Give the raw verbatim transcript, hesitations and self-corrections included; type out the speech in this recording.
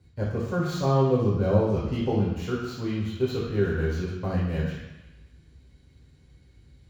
At the first sound of the bell, the people in shirt sleeves disappeared as if by magic.